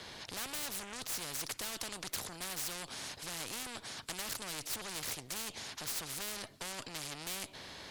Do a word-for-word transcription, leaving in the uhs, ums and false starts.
למה האבולוציה זיכתה אותנו בתכונה זו, והאם אנחנו היצור היחידי הסובל או נהנה